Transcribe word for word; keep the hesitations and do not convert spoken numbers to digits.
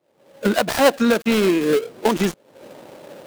الأبحاث التي أنجزت